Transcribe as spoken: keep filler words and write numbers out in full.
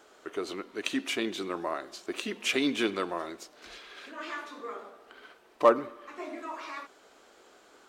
because they keep changing their minds. They keep changing their minds. You don't have to, brother. Pardon me? I think you don't have to.